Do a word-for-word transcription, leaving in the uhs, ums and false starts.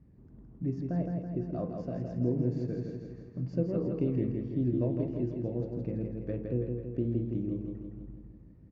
Despite his outsized bonuses, on several occasions he lobbied his boss to get a better pay deal.